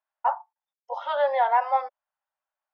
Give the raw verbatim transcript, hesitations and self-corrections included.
pour soutenir l'amendement